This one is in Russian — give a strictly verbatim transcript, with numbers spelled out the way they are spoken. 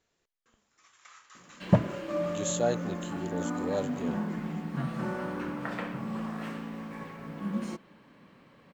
десантники и росгвардия